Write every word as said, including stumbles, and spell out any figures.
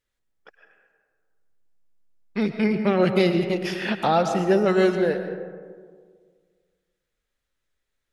वही। आप सीरियस हो गए उसमें।